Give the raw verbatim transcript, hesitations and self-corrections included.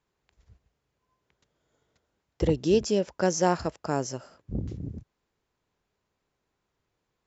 трагедия в казаховказах